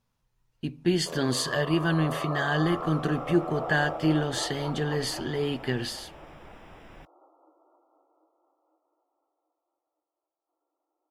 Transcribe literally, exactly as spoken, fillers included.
I Pistons arrivano in finale contro i più quotati Los Angeles Lakers.